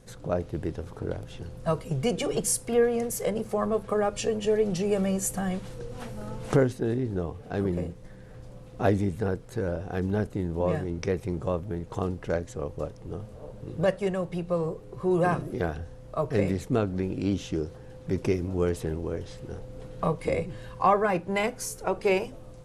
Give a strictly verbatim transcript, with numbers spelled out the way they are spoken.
It's quite a bit of corruption. Okay. Did you experience any form of corruption during G M A's time? Personally, no. I okay. mean, I did not, uh, I'm not involved yeah. in getting government contracts or what, no. But you know people who have? Yeah. Okay. And the smuggling issue became worse and worse. No? Okay. All right. Next. Okay.